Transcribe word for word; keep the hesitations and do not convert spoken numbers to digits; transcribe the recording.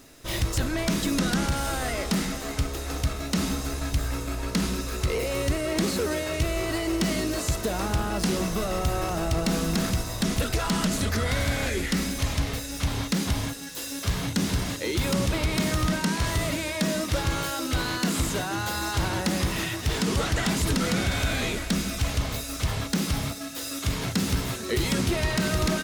to make you mine. It is written in the stars above. The gods decree you'll be right here by my side, right next to me. You can